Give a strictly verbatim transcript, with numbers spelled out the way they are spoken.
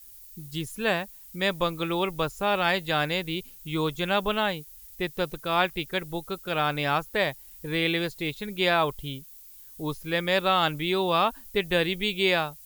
जिसलै में बैंगलोर बस्सा राहें जाने दी योजना बनाई ते तत्काल टिकट बुक कराने आस्तै रेलवे स्टेशन गेआ उठी, उसलै में र्‌हान बी होआ ते डरी बी गेआ।